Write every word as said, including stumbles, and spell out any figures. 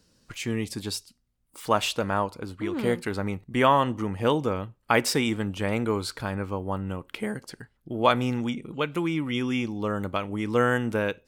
opportunity to just flesh them out as real mm. characters. I mean, beyond Broomhilda, I'd say even Django's kind of a one-note character. I mean, we what do we really learn about him? We learn that